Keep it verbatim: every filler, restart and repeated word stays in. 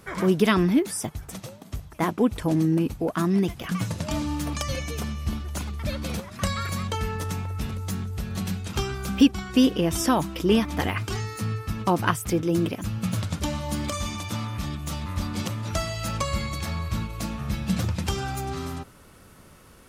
Och i grannhuset, där bor Tommy och Annika. Pippi är sakletare av Astrid Lindgren.